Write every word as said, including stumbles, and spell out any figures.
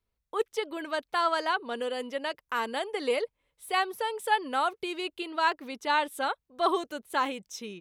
उच्च गुणवत्तावला मनोरंजनक आनन्द लेल सैमसंग सँ नव टीवी किनबाक विचारसँ बहुत उत्साहित छी।